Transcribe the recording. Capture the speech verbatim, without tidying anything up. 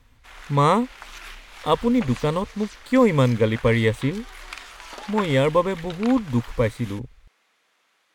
মা, আপুনি দোকানত মোক কিয় ইমান গালি পাৰি আছিল? মই ইয়াৰ বাবে বহুত দুখ পাইছিলোঁ।